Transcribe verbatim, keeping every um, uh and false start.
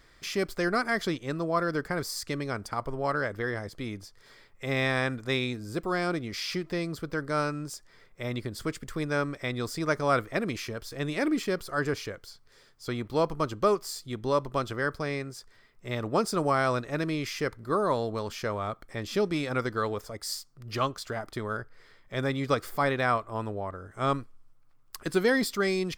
ships, they're not actually in the water. They're kind of skimming on top of the water at very high speeds. And they zip around and you shoot things with their guns and you can switch between them and you'll see like a lot of enemy ships, and the enemy ships are just ships. So you blow up a bunch of boats, you blow up a bunch of airplanes, and once in a while an enemy ship girl will show up and she'll be another girl with like junk strapped to her, and then you like fight it out on the water. Um, it's a very strange